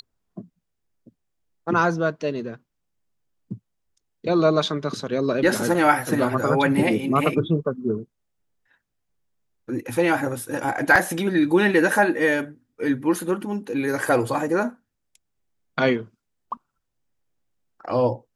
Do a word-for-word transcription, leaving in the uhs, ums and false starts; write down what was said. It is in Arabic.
انا عايز بقى التاني ده. يلا يلا عشان تخسر، يلا يا اسطى ابلع ثانيه ابلع واحده ثانيه ابلع، ما واحده، هو اعتقدش انت النهائي تجيب، ما النهائي اعتقدش انت تجيب. ثانيه واحده بس. آه، انت عايز تجيب الجون اللي دخل آه، البورussia دورتموند اللي دخله، صح كده؟ ايوه. اه.